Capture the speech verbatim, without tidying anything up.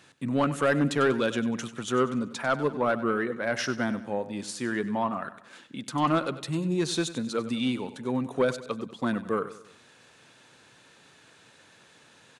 In one fragmentary legend, which was preserved in the tablet library of Ashurbanipal, the Assyrian monarch, Etana obtained the assistance of the eagle to go in quest of the plant of birth.